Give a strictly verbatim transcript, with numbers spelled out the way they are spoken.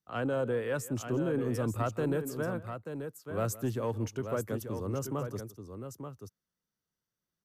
Einer der ersten Stunde in unserem Partnernetzwerk, was dich auch ein Stück weit ganz besonders macht,